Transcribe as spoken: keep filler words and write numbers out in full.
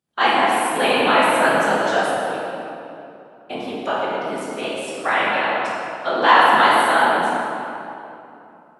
I have slain my sons unjustly. And he buffeted his face, crying out, Alas, my sons!